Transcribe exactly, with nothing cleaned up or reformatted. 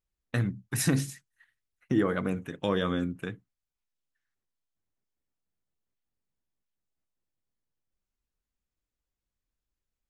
Em- Y obviamente, obviamente.